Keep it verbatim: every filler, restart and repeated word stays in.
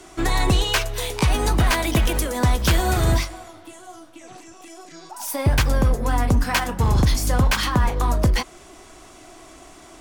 Silhouette incredible, so high on the